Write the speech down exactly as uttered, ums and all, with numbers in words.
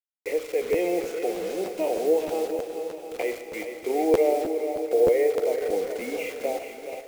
Recebemos com muita honra a escritora, poeta, contista,